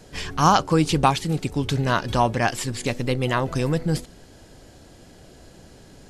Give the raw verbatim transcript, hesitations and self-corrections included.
a koji će baštiniti kulturna dobra Srpske akademije nauka i umetnosti.